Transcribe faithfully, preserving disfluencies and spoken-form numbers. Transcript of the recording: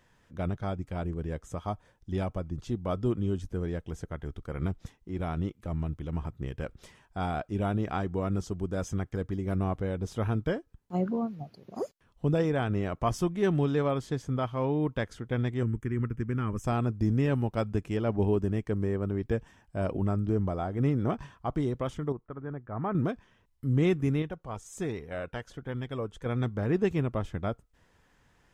ගණකාධිකාරිවරයක් සහ ලියාපදිංචි බදු නියෝජිතවරයක් ලෙස කටයුතු කරන ඉරානි ගම්මන්පිල මහත්මියට. ඉරානි ආයිබෝන්න සුබුදෑසනක් කියලා පිළිගන්නවා අපේ වැඩසටහනට. ආයිබෝන්න මතුවා. හොඳයි ඉරානි, පසුගිය මුල්‍ය වර්ෂය සඳහා වූ ටැක්ස් රිටර්න් එක යොමු කිරීමට තිබෙන අවසාන දිනය මොකක්ද කියලා බොහෝ දෙනෙක් මේ වන විට උනන්දුවෙන් බලාගෙන ඉන්නවා. අපි මේ ප්‍රශ්නට උත්තර දෙන ගමන්ම මේ දිනේට පස්සේ ටැක්ස් රිටර්න් එක ලොජ් කරන්න බැරිද කියන ප්‍රශ්නටත්